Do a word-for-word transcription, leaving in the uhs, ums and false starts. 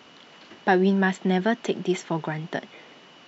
but we must never take this for granted